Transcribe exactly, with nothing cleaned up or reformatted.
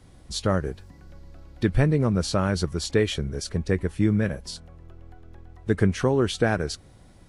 started. Depending on the size of the station, this can take a few minutes. The controller status